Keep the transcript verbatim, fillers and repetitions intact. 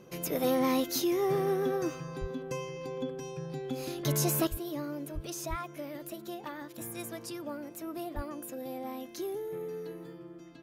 Do they like you? Get your sexy on, don't be shy, girl, take it off. This is what you want, to belong, so they like you.